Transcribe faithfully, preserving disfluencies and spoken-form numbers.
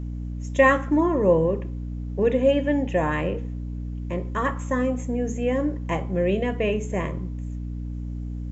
Strathmore Road, Woodhaven Drive, and Art Science Museum at Marina Bay Sands.